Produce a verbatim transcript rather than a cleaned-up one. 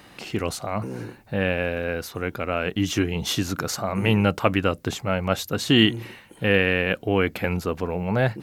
ヒロさん、うんえー、それから伊集院静香さん、うん、みんな旅立ってしまいましたし、うんえー、大江健三郎もね、